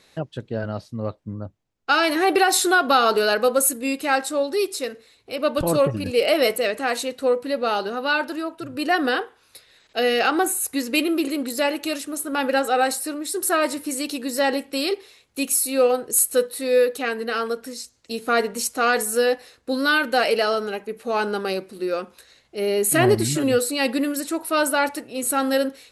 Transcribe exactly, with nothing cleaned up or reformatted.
yapacak yani aslında baktığında. Aynen. Hani biraz şuna bağlıyorlar. Babası büyükelçi olduğu için e, baba Torpilli. torpilli. Evet, evet, her şeyi torpile bağlıyor. Ha, vardır yoktur bilemem. Ee, ama güz- benim bildiğim güzellik yarışmasını ben biraz araştırmıştım. Sadece fiziki güzellik değil, diksiyon, statü, kendini anlatış, ifade ediş tarzı, bunlar da ele alınarak bir puanlama yapılıyor. Ee, sen ne Aynen öyle. düşünüyorsun? Yani günümüzde çok fazla artık insanların